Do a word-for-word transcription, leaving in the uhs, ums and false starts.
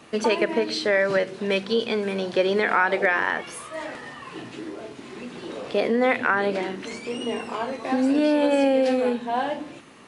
And take a picture with Mickey and Minnie getting their autographs. Getting their autographs. Getting their autographs. Yay! Give them a hug.